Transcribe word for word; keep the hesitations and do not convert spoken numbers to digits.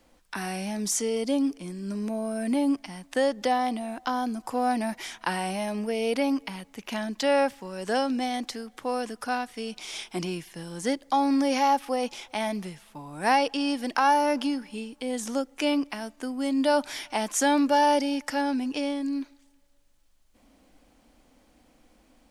I am sitting in the morning at the diner on the corner. I am waiting at the counter for the man to pour the coffee, and he fills it only halfway, and before I even argue, he is looking out the window at somebody coming in.